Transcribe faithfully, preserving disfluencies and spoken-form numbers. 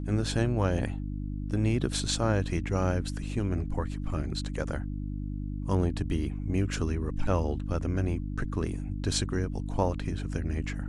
In the same way, the need of society drives the human porcupines together, only to be mutually repelled by the many prickly and disagreeable qualities of their nature.